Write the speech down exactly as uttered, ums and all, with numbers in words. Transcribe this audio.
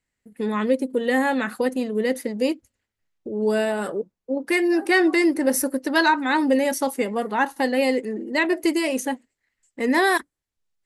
في معاملتي كلها مع اخواتي الولاد في البيت. و... وكان كان بنت، بس كنت بلعب معاهم بنية صافية برضه، عارفة اللي هي لعبة ابتدائي سهل. انما